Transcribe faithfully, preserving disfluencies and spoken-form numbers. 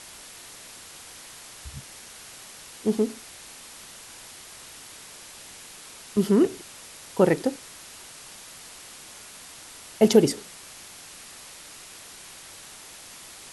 Ujú. Ujú. Correcto. El chorizo.